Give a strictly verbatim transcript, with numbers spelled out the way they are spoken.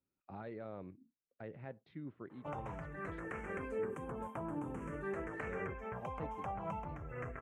I um I had two for each one of these positions. So I'll take the easy.